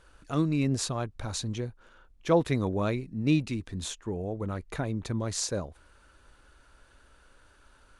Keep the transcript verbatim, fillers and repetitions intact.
only inside passenger, jolting away knee-deep in straw when I came to myself.